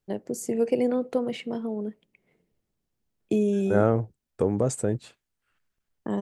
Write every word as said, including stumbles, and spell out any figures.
Não é possível que ele não toma chimarrão, né? E. Não, tomo bastante.